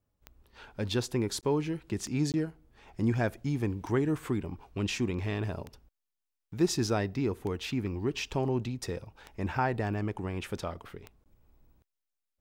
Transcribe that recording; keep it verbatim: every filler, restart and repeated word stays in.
Adjusting exposure gets easier, and you have even greater freedom when shooting handheld. This is ideal for achieving rich tonal detail and high dynamic range photography.